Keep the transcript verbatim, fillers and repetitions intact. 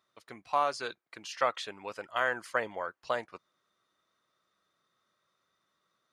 of composite construction with an iron framework planked with